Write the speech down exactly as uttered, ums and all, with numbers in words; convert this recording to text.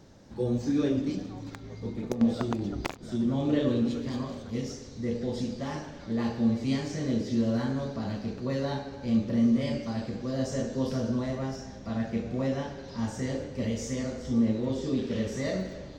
Confío en ti, porque como su, su nombre lo indica, ¿no? Es depositar la confianza en el ciudadano para que pueda emprender, para que pueda hacer cosas nuevas, para que pueda hacer crecer su negocio y crecer